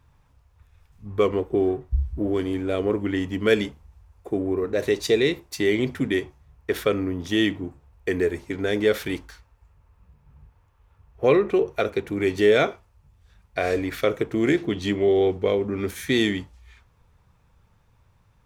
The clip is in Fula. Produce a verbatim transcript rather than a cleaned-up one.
Bamako woni lamorgo leydi Mali ko wuro ɗate cele teeŋtude e fannu jeygu e nder hirnange Afrique. Holto Arka Touré jeya? Ali Farka Touré ko jimowo bawɗo no feewi